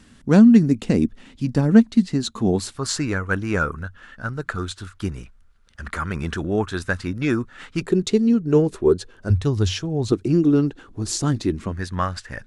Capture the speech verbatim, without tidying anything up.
Rounding the Cape, he directed his course for Sierra Leone and the coast of Guinea, and coming into waters that he knew, he continued northwards until the shores of England were sighted from his masthead.